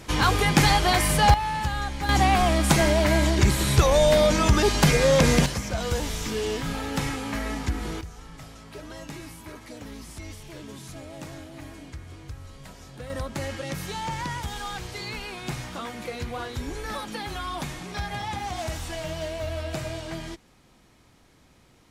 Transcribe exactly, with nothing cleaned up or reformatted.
Aunque te desapareces y solo me quieres a veces. Que me diste o que me hiciste, no sé, pero te prefiero a ti, aunque igual no te lo